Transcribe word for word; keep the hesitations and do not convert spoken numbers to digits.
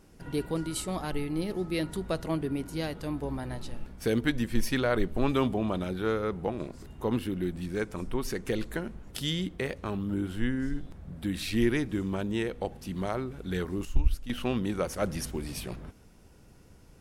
Des conditions à réunir ou bien tout patron de médias est un bon manager? C'est un peu difficile à répondre. Un bon manager, bon, comme je le disais tantôt, c'est quelqu'un qui est en mesure de gérer de manière optimale les ressources qui sont mises à sa disposition.